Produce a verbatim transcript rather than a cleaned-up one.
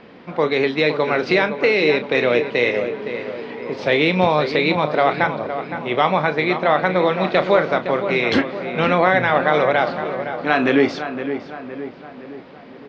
Porque es el Día del Comerciante, pero este seguimos seguimos trabajando y vamos a seguir trabajando con mucha fuerza porque no nos van a bajar los brazos. Grande Luis.